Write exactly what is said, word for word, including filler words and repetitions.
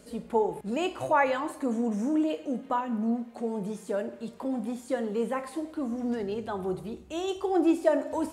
Je suis pauvre. Les croyances, que vous le voulez ou pas, nous conditionnent. Ils conditionnent les actions que vous menez dans votre vie et ils conditionnent aussi